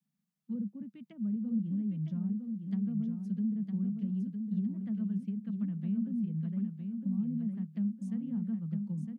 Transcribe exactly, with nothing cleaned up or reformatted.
ஒரு குறிப்பிட்ட வடிவம் இல்லை என்றால் தகவல் சுதந்திர கோரிக்கையில் என்ன தகவல் சேர்க்கப்பட வேண்டும் என்பதை மாநில சட்டம் சரியாக வகுக்கும்.